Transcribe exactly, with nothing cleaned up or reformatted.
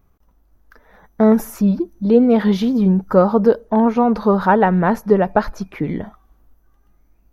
Ainsi, l'énergie d'une corde engendrera la masse de la particule.